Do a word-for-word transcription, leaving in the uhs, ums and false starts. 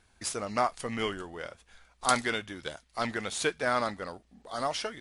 that I'm not familiar with. I'm going to do that. I'm going to sit down, I'm going to, and I'll show you